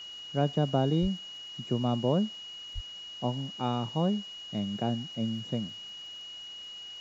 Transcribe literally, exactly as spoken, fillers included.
Rajabali Jumabhoy, Ong Ah Hoi and Gan Eng Seng.